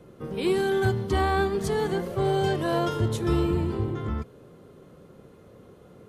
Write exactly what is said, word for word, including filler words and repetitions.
You look down to the foot of the tree.